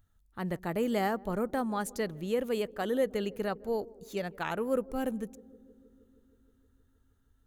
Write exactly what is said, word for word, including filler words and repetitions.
அந்த கடையில பரோட்டா மாஸ்டர் வியர்வைய கல்லுல தெளிக்கிறப்போ எனக்கு அருவருப்பா இருந்துச்சு.